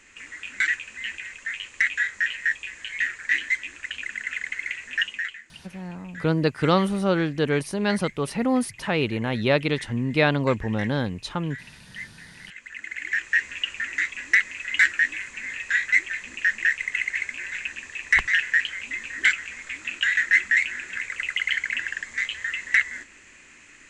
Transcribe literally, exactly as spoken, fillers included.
맞아요. 그런데 그런 소설들을 쓰면서 또 새로운 스타일이나 이야기를 전개하는 걸 보면은 참